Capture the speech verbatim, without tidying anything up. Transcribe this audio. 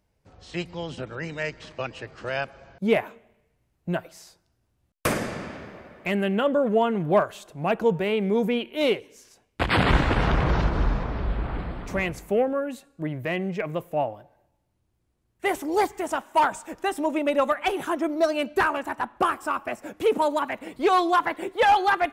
Sequels and remakes, bunch of crap. Yeah, nice. And the number one worst Michael Bay movie is Transformers: Revenge of the Fallen. This list is a farce. This movie made over eight hundred million dollars at the box office. People love it. You'll love it. You'll love it.